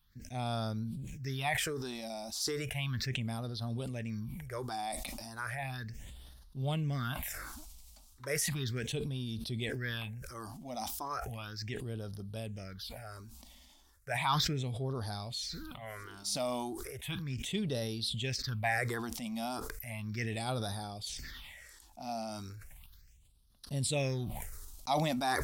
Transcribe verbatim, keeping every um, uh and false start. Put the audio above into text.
Um, the actual the uh, city came and took him out of his home, wouldn't let him go back, and I had one month. Basically, is what it took me to get rid, or what I thought was get rid of the bed bugs. Um, the house was a hoarder house, oh, so it took me two days just to bag everything up and get it out of the house. Um, and so I went back